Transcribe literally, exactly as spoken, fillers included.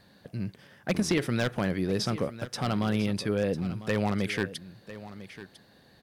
And I can see it from their point of view. They sunk a ton of money into it, and they want to make sure